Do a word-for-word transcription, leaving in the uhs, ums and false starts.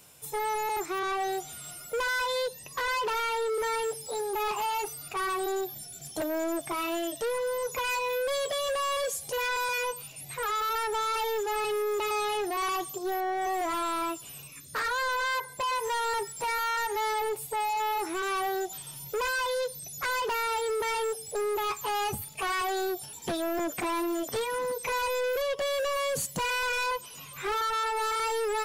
so high, like a diamond in the sky. Twinkle, twinkle, little star, how I wonder what you are. Up above the world so high, like a diamond in the sky. Twinkle, twinkle, little star, how I